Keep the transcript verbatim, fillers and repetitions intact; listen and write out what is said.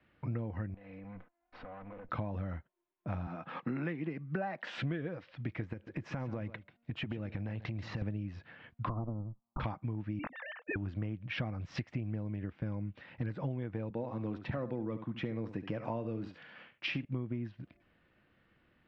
know her name, so I'm going to call her uh, Lady Blacksmith, because that it sounds like it should be like a nineteen seventies cop movie. It was made, shot on sixteen millimeter film, and it's only available on those terrible Roku channels that get all those cheap movies.